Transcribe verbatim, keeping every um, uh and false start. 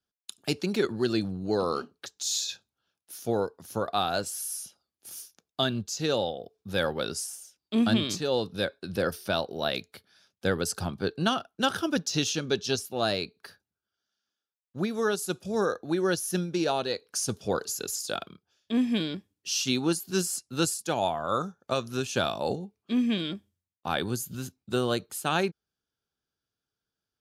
I think it really worked for for us f- until there was mm-hmm. until there there felt like there was comp- not not competition, but just like we were a support, we were a symbiotic support system. Mm-hmm. She was this the star of the show. Mm-hmm. I was the the like side.